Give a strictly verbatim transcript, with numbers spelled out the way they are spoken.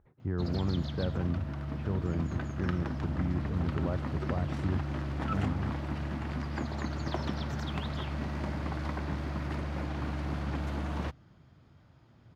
Here, one in seven children experienced abuse and neglect this last year.